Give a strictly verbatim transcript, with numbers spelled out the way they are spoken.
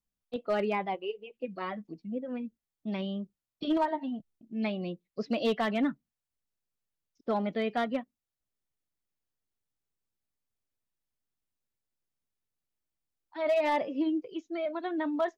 एक और याद आ गई, अभी इसके बाद पूछूंगी तुम्हें। नहीं, तीन वाला नहीं। नहीं नहीं, उसमें एक आ गया ना। सौ में तो एक आ गया। अरे यार, हिंट इसमें मतलब नंबर्स